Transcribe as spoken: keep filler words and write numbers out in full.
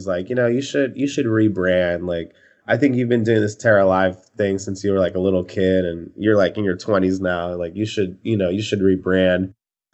like, you know, you should you should rebrand. Like, I think you've been doing this Terra Live thing since you were like a little kid, and you're like in your twenties now. Like, you should, you know, you should rebrand.